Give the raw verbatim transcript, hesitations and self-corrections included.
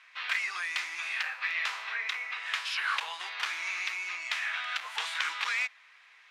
Білий, чи голубий, возлюби.